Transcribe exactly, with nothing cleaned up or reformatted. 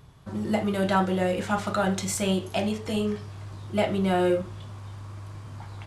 Let me know down below if I've forgotten to say anything. Let me know.